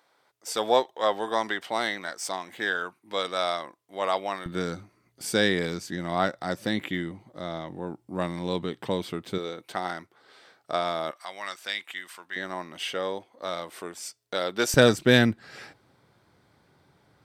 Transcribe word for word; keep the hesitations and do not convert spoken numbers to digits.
So what uh, we're going to be playing that song here, but uh, what I wanted to say is, you know, I, I thank you. Uh, we're running a little bit closer to the time. Uh, I want to thank you for being on the show. Uh, for uh, this has been